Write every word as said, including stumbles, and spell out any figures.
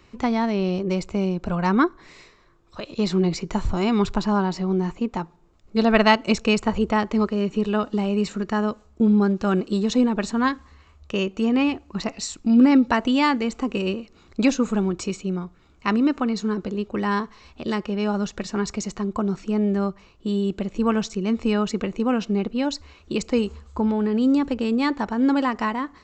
Ya de, de este programa. Es un exitazo, ¿eh? Hemos pasado a la segunda cita. Yo la verdad es que esta cita, tengo que decirlo, la he disfrutado un montón. Y yo soy una persona que tiene, o sea, es una empatía de esta que yo sufro muchísimo. A mí me pones una película en la que veo a dos personas que se están conociendo y percibo los silencios y percibo los nervios y estoy como una niña pequeña tapándome la cara